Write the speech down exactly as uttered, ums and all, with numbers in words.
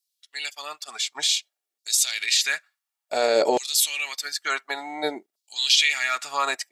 öğretmeniyle falan tanışmış vesaire işte. Ee, orada sonra matematik öğretmeninin onun şey hayata falan etkilediğini